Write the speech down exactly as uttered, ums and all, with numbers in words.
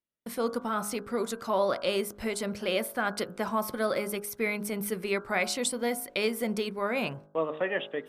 The full capacity protocol is put in place, that the hospital is experiencing severe pressure, so this is indeed worrying. Well, the figure speaks